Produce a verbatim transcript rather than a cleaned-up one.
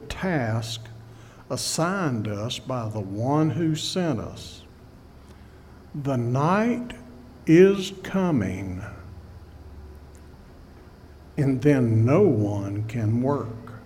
task assigned us by the one who sent us. The night is coming, and then no one can work.